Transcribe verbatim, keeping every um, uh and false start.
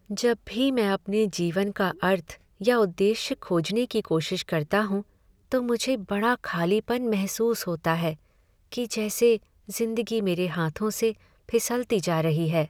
जब भी मैं अपने जीवन का अर्थ या उद्देश्य खोजने की कोशिश करता हूँ तो मुझे बड़ा खालीपन महसूस होता है कि जैसे ज़िंदगी मेरे हाथों से फिसलती जा रही है।